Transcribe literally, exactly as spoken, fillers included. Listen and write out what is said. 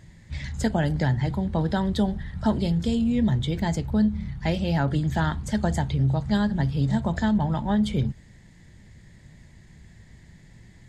七國領導人喺公報當中確認，基於民主價值觀，喺氣候變化、七個集團國家同埋其他國家網絡安全、